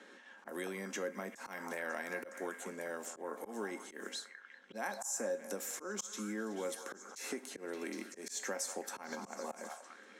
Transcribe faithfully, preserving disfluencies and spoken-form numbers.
I really enjoyed my time there. I ended up working there for over eight years. That said, the first year was particularly a stressful time in my life.